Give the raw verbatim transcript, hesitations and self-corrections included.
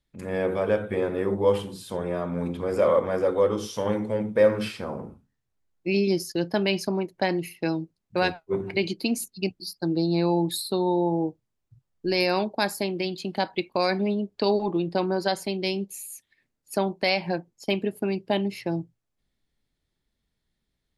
É, vale a pena. Eu gosto de sonhar muito, mas, a- mas agora eu sonho com o pé no chão. Isso, eu também sou muito pé no chão. Eu Entendeu? acredito em signos também. Eu sou leão com ascendente em Capricórnio e em touro, então meus ascendentes são terra. Sempre fui muito pé no chão.